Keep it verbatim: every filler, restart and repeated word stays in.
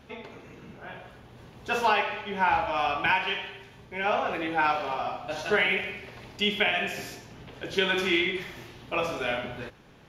Right? Just like you have uh, magic, you know, and then you have uh, strength, defense, agility. What else is there?